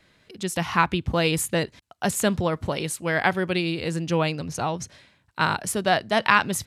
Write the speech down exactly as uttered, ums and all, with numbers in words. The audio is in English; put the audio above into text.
just a happy place, that a simpler place where everybody is enjoying themselves. Uh, so that that atmosphere